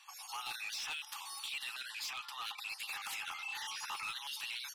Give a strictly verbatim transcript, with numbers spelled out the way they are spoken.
Vamos a dar el salto y de dar el salto a la política nacional. Hablaremos de ello.